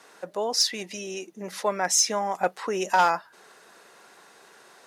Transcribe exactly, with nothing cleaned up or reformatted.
Il a d'abord suivi une formation à Puy-à.